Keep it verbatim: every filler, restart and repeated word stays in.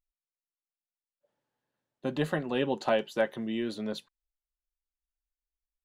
The different label types that can be used in this